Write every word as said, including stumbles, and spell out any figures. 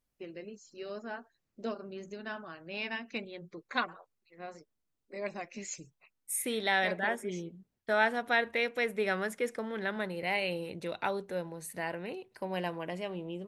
piel deliciosa, dormís de una manera que ni en tu cama. Es así, de verdad que sí. Sí, la Me verdad, acuerdo que sí. sí. Toda esa parte, pues digamos que es como una manera de yo autodemostrarme como el amor hacia mí misma.